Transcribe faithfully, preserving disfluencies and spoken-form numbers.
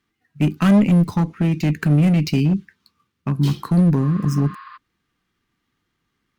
The unincorporated community of Macomber is located